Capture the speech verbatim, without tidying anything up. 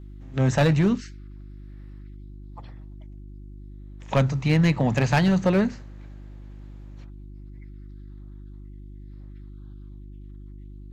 ¿Dónde sale Juice? ¿Cuánto tiene? ¿Como tres años tal vez?